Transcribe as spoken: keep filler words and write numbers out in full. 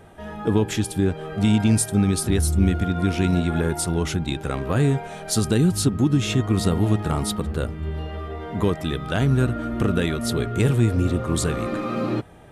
В обществе, где единственными средствами передвижения являются лошади и трамваи, создается будущее грузового транспорта. Готлиб Даймлер продает свой первый в мире грузовик.